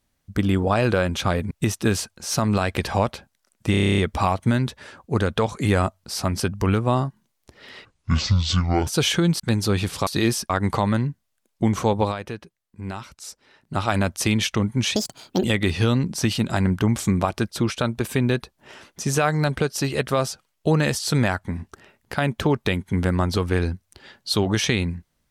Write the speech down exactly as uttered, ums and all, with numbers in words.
Billy Wilder entscheiden. Ist es Some Like It Hot, The Apartment oder doch eher Sunset Boulevard? Wissen Sie was? Das ist das Schönste, wenn solche Fragen kommen, unvorbereitet, nachts, nach einer zehn-Stunden-Schicht, wenn Ihr Gehirn sich in einem dumpfen Wartezustand befindet. Sie sagen dann plötzlich etwas, ohne es zu merken. Kein Toddenken, wenn man so will. So geschehen.